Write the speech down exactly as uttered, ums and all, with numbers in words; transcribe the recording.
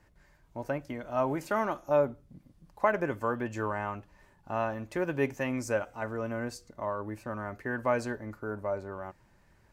Well, thank you. Uh, we've thrown a, a, quite a bit of verbiage around, uh, and two of the big things that I've really noticed are we've thrown around Peer Advisor and Career Advisor around.